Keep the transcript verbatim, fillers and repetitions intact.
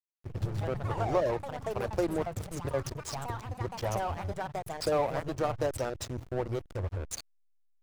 low, but I played more compared to the sound, which out, so I had to drop that down to forty-eight kilohertz.